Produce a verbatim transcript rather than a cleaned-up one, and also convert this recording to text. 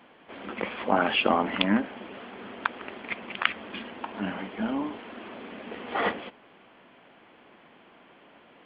Put the flash on here. There we go.